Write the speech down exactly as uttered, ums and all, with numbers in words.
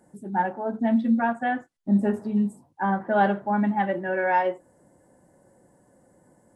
It's a medical exemption process. And so students uh, fill out a form and have it notarized.